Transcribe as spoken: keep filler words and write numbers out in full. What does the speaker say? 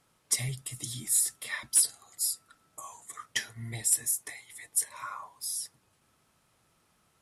Take these capsules over to Missus David's house.